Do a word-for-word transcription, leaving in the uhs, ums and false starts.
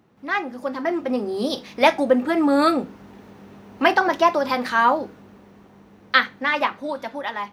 นั่นคือคนทำให้มึงเป็นอย่างนี้และกูเป็นเพื่อนมึงไม่ต้องมาแก้ตัวแทนเขาอ่ะน่าอยากพูดจะพูดอะไร